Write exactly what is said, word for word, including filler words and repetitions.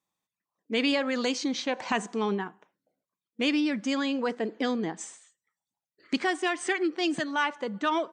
Maybe a relationship has blown up. Maybe you're dealing with an illness. Because there are certain things in life that don't